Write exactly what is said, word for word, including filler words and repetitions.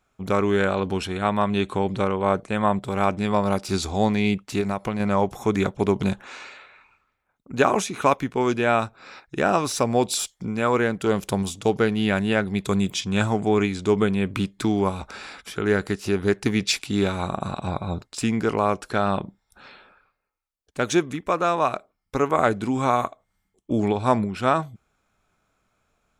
obdaruje, alebo že ja mám niekoho obdarovať, nemám to rád, nemám rád tie zhony, tie naplnené obchody a podobne. Ďalší chlapi povedia, ja sa moc neorientujem v tom zdobení a nejak mi to nič nehovorí, zdobenie bytu a všelijaké tie vetvičky a, a, a cingerlátka. Takže vypadáva prvá aj druhá úloha muža.